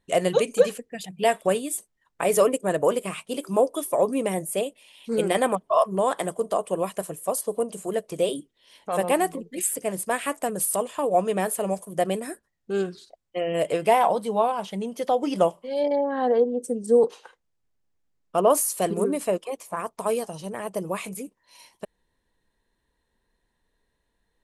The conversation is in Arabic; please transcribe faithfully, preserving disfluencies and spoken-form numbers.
انا البنت دي فكره شكلها كويس. عايزه اقول لك، ما انا بقول لك هحكي لك موقف عمري ما هنساه. ان مم. انا ما شاء الله انا كنت اطول واحده في الفصل وكنت في اولى ابتدائي. خلاص. فكانت المس كان اسمها حتى مش صالحه، وعمري ما هنسى الموقف ده منها. مم. آه، ارجعي اقعدي ورا عشان انتي طويله. ايه على قلة الذوق. خلاص، فالمهم مم. فرجعت فقعدت اعيط عشان قاعده لوحدي.